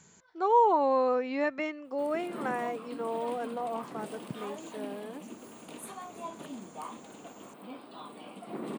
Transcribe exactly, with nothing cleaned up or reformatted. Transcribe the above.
No, you have been going like, you know, a lot of other places.